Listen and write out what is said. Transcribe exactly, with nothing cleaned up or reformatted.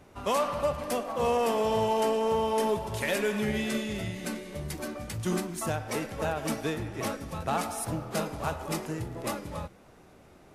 Oh, oh, oh, oh, quelle nuit! Tout ça est arrivé parce qu'on t'a raconté